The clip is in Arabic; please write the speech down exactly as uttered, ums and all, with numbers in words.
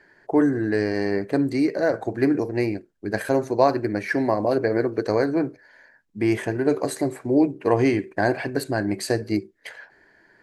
كل آه، كام دقيقة كوبليه من الأغنية، بيدخلهم في بعض، بيمشيهم مع بعض، بيعملوا بتوازن، بيخلوا لك أصلا في مود رهيب. يعني أنا بحب أسمع الميكسات دي.